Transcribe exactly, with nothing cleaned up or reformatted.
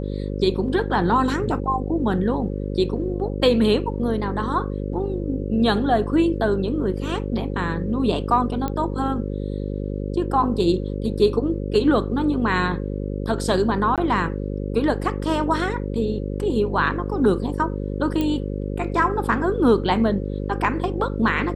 Chị cũng rất là lo lắng cho con của mình luôn. Chị cũng muốn tìm hiểu một người nào đó, muốn nhận lời khuyên từ những người khác để mà nuôi dạy con cho nó tốt hơn. Chứ con chị thì chị cũng kỷ luật nó, nhưng mà thật sự mà nói là kỷ luật khắt khe quá thì cái hiệu quả nó có được hay không? Đôi khi các cháu nó phản ứng ngược lại mình, nó cảm thấy bất mãn, nó